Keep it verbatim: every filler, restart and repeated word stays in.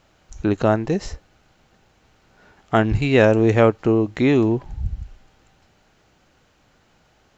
click on this, and here we have to give